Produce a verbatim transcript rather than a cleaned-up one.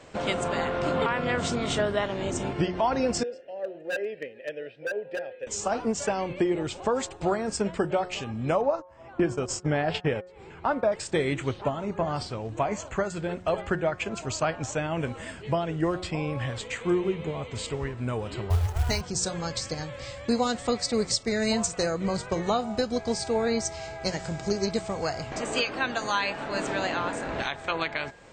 Kids back. I've never seen a show that amazing. The audiences are raving, and there's no doubt that Sight and Sound Theater's first Branson production, Noah, is a smash hit. I'm backstage with Bonnie Basso, Vice President of Productions for Sight and Sound, and Bonnie, your team has truly brought the story of Noah to life. Thank you so much, Stan. We want folks to experience their most beloved biblical stories in a completely different way. To see it come to life was really awesome. I felt like I